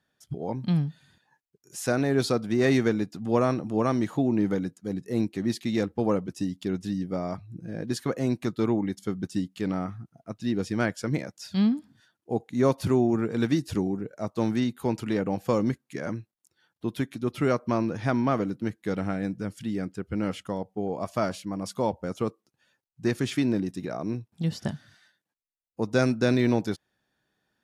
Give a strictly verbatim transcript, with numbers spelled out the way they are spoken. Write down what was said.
på. Mm. Sen är det så att vi är ju väldigt, våran, våran mission är ju väldigt, väldigt enkel. Vi ska hjälpa våra butiker att driva, eh, det ska vara enkelt och roligt för butikerna att driva sin verksamhet. Mm. Och jag tror, eller vi tror, att om vi kontrollerar dem för mycket, då, tycker, då tror jag att man hämmar väldigt mycket av den här den fria entreprenörskap och affärsmannaskap. Jag tror att det försvinner lite grann. Just det. Och den, den är ju någonting